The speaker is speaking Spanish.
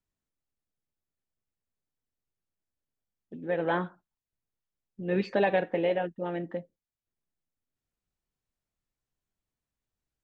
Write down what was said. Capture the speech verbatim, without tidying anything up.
Es verdad. No he visto la cartelera últimamente.